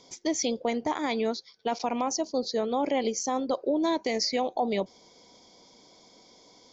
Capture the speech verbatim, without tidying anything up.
de cincuenta años, la farmacia funcionó realizando una atención homeopática.